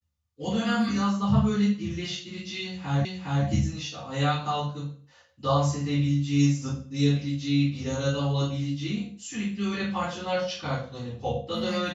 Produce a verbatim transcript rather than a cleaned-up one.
O dönem biraz daha böyle birleştirici, her, herkesin işte ayağa kalkıp dans edebileceği, zıplayabileceği, bir arada olabileceği sürekli öyle parçalar çıkartılıyor. Hani popta da öyle,